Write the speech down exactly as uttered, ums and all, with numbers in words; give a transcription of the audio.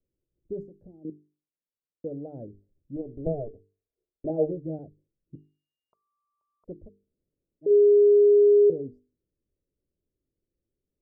This will come your life, your blood. Now we got the